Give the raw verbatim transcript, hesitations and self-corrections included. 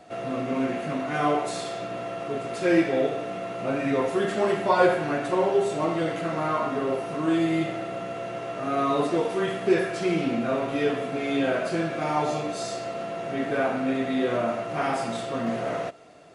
I'm going to come out with the table. I need to go three twenty-five for my total, so I'm going to come out and go three, uh, let's go three fifteen. That'll give me uh, ten thousandths, make that maybe a passing spring cut.